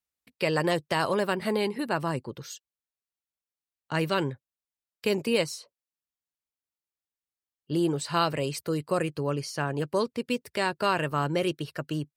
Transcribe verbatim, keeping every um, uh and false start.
Kellä näyttää olevan häneen hyvä vaikutus. Aivan, kenties. Linus Haavre istui korituolissaan ja poltti pitkää kaarevaa meripihkapiippua